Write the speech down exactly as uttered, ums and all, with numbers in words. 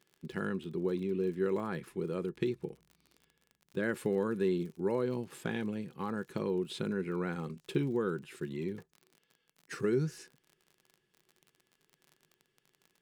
in terms of the way you live your life with other people. Therefore, the Royal Family Honor Code centers around two words for you: truth